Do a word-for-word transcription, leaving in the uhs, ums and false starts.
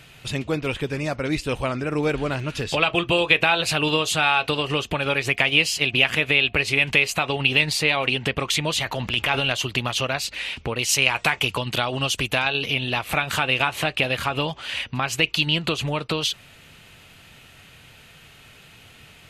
Los encuentros que tenía previstos. Juan Andrés Ruber, buenas noches. Hola Pulpo, ¿qué tal? Saludos a todos los ponedores de calles. El viaje del presidente estadounidense a Oriente Próximo se ha complicado en las últimas horas por ese ataque contra un hospital en la Franja de Gaza que ha dejado más de quinientos muertos